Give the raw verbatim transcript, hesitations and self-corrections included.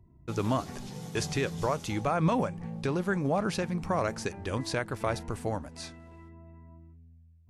of the month. This tip brought to you by Moen, delivering water-saving products that don't sacrifice performance.